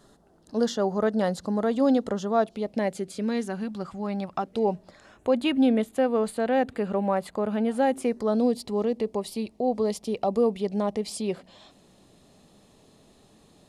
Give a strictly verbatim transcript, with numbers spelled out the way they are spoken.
Лише у Городнянському районі проживають п'ятнадцять сімей загиблих воїнів АТО. Подібні місцеві осередки громадської організації планують створити по всій області, аби об'єднати всіх.